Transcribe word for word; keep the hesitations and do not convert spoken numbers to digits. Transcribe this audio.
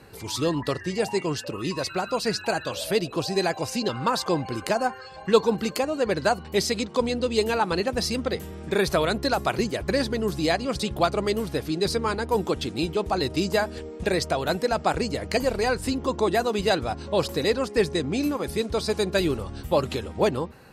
Fusión, tortillas deconstruidas, platos estratosféricos y de la cocina más complicada. Lo complicado de verdad es seguir comiendo bien a la manera de siempre. Restaurante La Parrilla, tres menús diarios y cuatro menús de fin de semana con cochinillo, paletilla. Restaurante La Parrilla, calle Real cinco, Collado Villalba. Hosteleros desde mil novecientos setenta y uno. Porque lo bueno